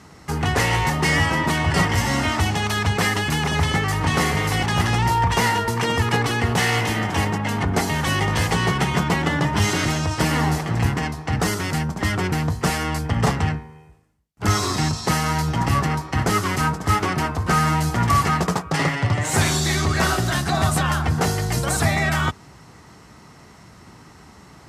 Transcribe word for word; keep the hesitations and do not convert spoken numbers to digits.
Senti un'altra cosa stasera.